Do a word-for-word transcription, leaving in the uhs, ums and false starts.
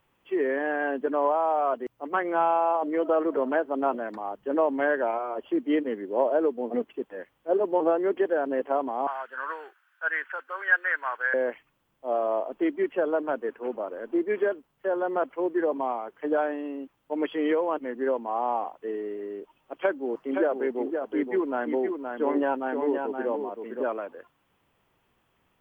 ရှိရင်ကျွန်တော်ကအမိုင်ငါအမျိုးသားလူတော်မဲဆန္ဒနယ်မှာကျွန်တော်မဲကရှိပြေးနေပြီပေါ့အဲ့လိုပုံစံမျိုးဖြစ်တယ်အဲ့လိုပုံစံမျိုးဖြစ်တဲ့အနေအထားမှာကျွန်တော်တို့အဲ့ဒီဆယ့်သုံးရက်နေ့မှာပဲအာအတည်ပြုချက်လက်မှတ်တွေထိုးပါတယ်အတည်ပြုချက်ချက်လက်မှတ်ထိုးပြီးတော့မှခရိုင်ကော်မရှင်ရုံးကနေပြီးတော့မှဒီအထက်ကိုတင်ပြပေးဖို့အတည်ပြုနိုင်ဖို့ကြော်ညာနိုင်ဖို့ဆိုပြီးတော့မှတင်ပြလိုက်တယ်